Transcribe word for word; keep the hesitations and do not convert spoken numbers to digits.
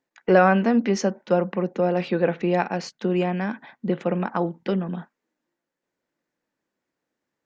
La banda empieza a actuar por toda la geografía asturiana de forma autónoma.